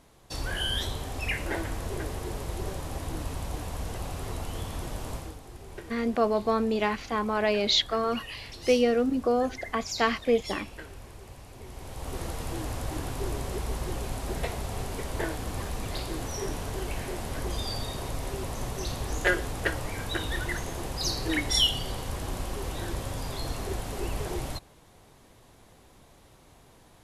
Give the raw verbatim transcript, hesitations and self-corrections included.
من با بابام میرفتم آرایشگاه، به یارو میگفت از ته بزن.